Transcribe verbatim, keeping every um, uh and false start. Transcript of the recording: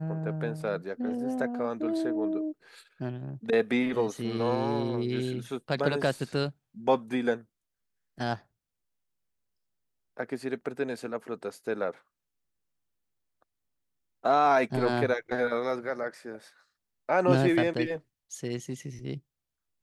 Ponte a pensar, ya casi se está acabando el segundo. Ah, The Beatles, no, yo- sí. esos ¿Cuál colocaste manes, tú? Bob Dylan. Ah, ¿A qué sí le pertenece la flota estelar? Ay, creo que ah, era Guerra de las Galaxias. Ah, no, no, sí, bien, falta. bien. Sí, sí, sí, sí.